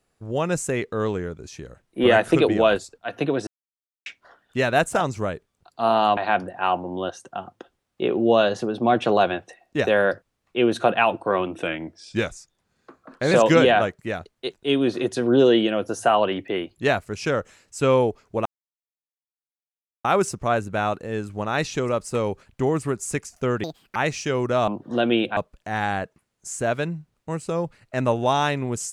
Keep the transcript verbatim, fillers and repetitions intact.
want to say earlier this year. Yeah, I think it was. I think it was. Yeah, that sounds right. Um, I have the album list up. It was. It was March eleventh. Yeah. There. It was called Outgrown Things. Yes. And so, it's good. Yeah, like, yeah. It, it was. It's a really, you know, it's a solid E P. Yeah, for sure. So what I was surprised about is when I showed up. So doors were at six thirty. I showed up. Um, let me up at seven or so, and the line was